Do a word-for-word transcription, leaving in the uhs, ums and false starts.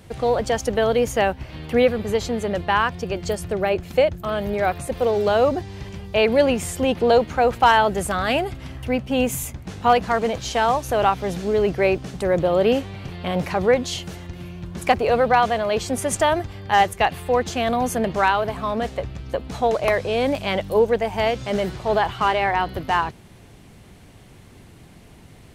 Adjustability, so three different positions in the back to get just the right fit on your occipital lobe. A really sleek, low-profile design. Three-piece polycarbonate shell, so it offers really great durability and coverage. It's got the overbrow ventilation system. Uh, it's got four channels in the brow of the helmet that, that pull air in and over the head and then pull that hot air out the back.